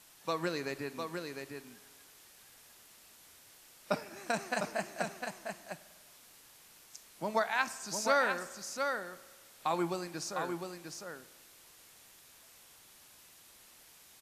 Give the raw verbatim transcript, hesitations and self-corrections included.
But really they didn't. But really they didn't. When we're asked to when serve, we're asked to serve, are we willing to serve? Are we willing to serve?